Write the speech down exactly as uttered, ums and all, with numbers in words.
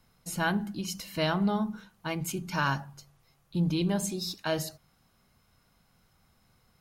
Interessant ist ferner ein Zitat, in dem er sich als